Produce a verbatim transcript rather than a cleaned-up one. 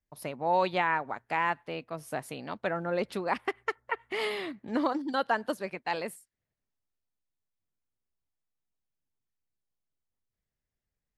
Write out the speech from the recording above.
o cebolla, aguacate, cosas así, ¿no? Pero no lechuga. No, no tantos vegetales.